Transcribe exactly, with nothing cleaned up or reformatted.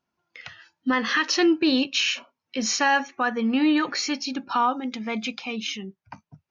Manhattan Beach is served by the New York City Department of Education.